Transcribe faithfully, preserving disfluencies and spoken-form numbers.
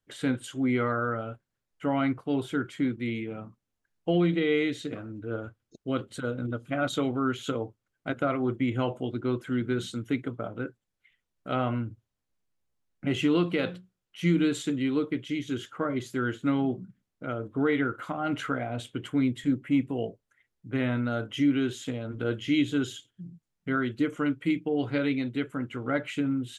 since we are uh, drawing closer to the uh, holy days and uh, what uh, in the Passover. So I thought it would be helpful to go through this and think about it. Um, as you look at Judas and you look at Jesus Christ, there is no uh, greater contrast between two people than uh, Judas and uh, Jesus. Very different people heading in different directions.